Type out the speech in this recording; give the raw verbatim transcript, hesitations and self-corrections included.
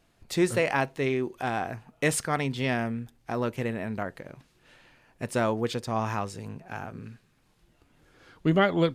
Tuesday at the uh, Iscani Gym uh, located in Anadarko. It's a Wichita housing. Um, we might let